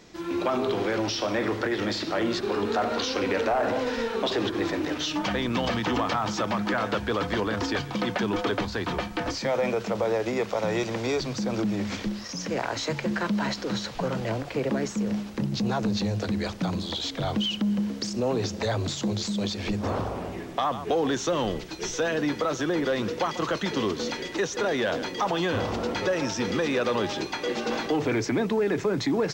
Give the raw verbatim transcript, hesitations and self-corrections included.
Enquanto houver um só negro preso nesse país por lutar por sua liberdade, nós temos que defendê-los. Em nome de uma raça marcada pela violência e pelo preconceito. A senhora ainda trabalharia para ele mesmo sendo livre? Você acha que é capaz do seu coronel não querer mais eu? De nada adianta libertarmos os escravos se não lhes dermos condições de vida. Abolição, série brasileira em quatro capítulos. Estreia amanhã, dez e meia da noite. Oferecimento Elefante U S